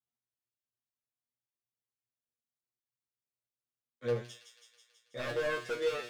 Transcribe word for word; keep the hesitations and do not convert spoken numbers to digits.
Evet. Yani o tabii